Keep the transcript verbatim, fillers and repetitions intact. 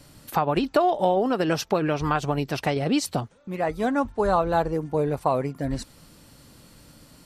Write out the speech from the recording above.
favorito o uno de los pueblos más bonitos que haya visto? Mira, yo no puedo hablar de un pueblo favorito en España.